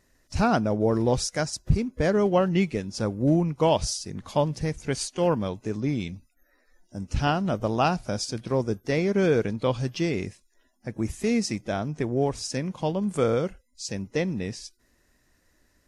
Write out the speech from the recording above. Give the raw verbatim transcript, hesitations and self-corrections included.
Tan a war losgas pimpero warnigans a woon gos in conte threstormel de lin, and tan a the lathas to draw the deirur in dohajeth, ag we thesi dan de war sin column ver, sin dennis,